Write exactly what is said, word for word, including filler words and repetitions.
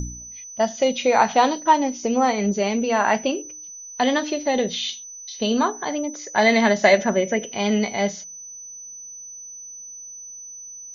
That's so true. I found it kind of similar in Zambia. I think, I don't know if you've heard of Sh Shima. I think it's, I don't know how to say it probably. It's like N S